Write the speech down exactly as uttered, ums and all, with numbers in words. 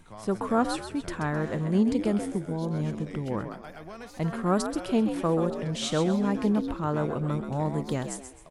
So Cross retired and leaned against the wall near the door. And Cross became forward and shone like an Apollo among all the guests.